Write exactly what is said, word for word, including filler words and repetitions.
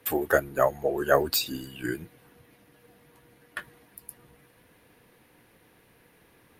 附近有無幼稚園？